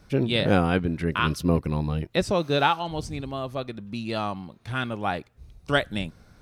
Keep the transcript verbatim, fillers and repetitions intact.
Yeah. yeah, I've been drinking I, and smoking all night. It's all good. I almost need a motherfucker to be um kind of like threatening.